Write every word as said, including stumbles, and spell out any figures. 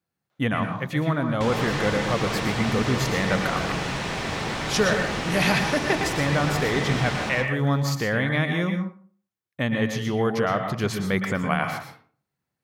You know, if you want to know if you're good at public speaking, go do stand-up comedy. Sure, yeah. Stand on stage and have everyone staring at you, and it's your job to just make them laugh.